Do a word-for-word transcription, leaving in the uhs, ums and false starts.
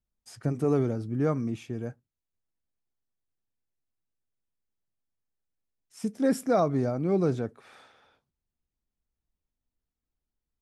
Sıkıntılı biraz biliyor musun iş yeri? Stresli abi ya ne olacak?